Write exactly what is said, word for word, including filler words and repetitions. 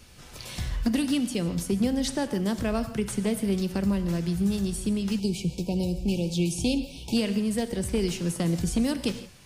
К другим темам. Соединенные Штаты на правах председателя неформального объединения семи ведущих экономик мира джи семь и организатора следующего саммита «семерки»